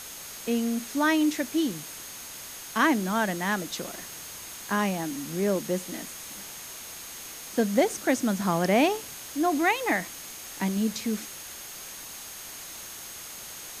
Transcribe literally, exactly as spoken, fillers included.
In flying trapeze, I'm not an amateur. I am real business. So this Christmas holiday, no brainer. I need to